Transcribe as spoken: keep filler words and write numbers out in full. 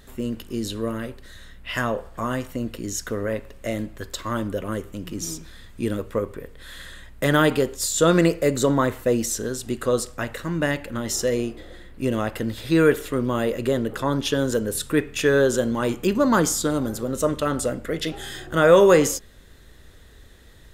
think is right, how I think is correct, and the time that I think is, mm. you know, appropriate. And I get so many eggs on my faces because I come back and I say, you know, I can hear it through my, again, the conscience and the scriptures and my, even my sermons, when sometimes I'm preaching, and I always